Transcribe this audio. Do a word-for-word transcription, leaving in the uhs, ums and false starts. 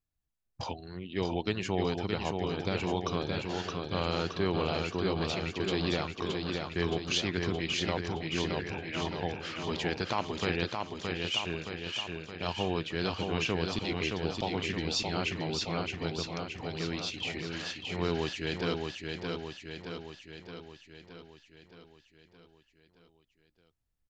朋友，我跟你说，我有特别好朋友，但是我可能，但是我可能，呃，对我来说，在我心里就这一两个，这一两个，对我不是一个特别需要朋友的人。然后我觉得大部分人，大部分人是，然后我觉得很多事我自己可以做，包括去旅行啊什么，我从来不会跟朋友一起去，因为我觉得，我觉得，我觉得，我觉得，我觉得，我觉得，我觉得，我觉得，我觉得。